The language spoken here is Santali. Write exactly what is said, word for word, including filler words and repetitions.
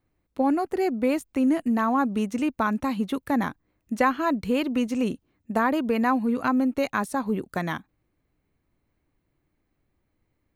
ᱯᱚᱱᱚᱛ ᱨᱮ ᱵᱮᱥ ᱛᱤᱱᱟᱹᱜ ᱱᱟᱣᱟ ᱵᱤᱡᱽᱞᱤ ᱯᱟᱱᱛᱷᱟ ᱦᱤᱡᱩᱜ ᱠᱟᱱᱟ ᱡᱟᱦᱟᱸ ᱰᱷᱮᱨ ᱵᱤᱡᱽᱞᱤ ᱫᱟᱲᱮ ᱵᱮᱱᱟᱣ ᱦᱩᱭᱩᱜᱼᱟ ᱢᱮᱱᱛᱮ ᱟᱥᱟ ᱦᱩᱭᱩᱜ ᱠᱟᱱᱟ ᱾